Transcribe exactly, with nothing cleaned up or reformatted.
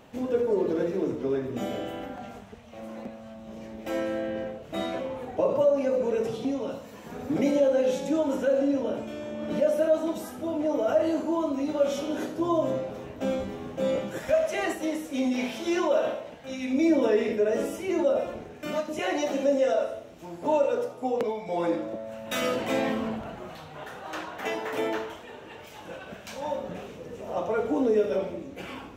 Ну, такое вот родилось в голове. Попал я в город Хила, меня дождем залило. Я сразу вспомнил Орегон и Вашингтон. Хотя здесь и не хило, и мило, и красиво, но тянет меня в город кону мой. А про кону я там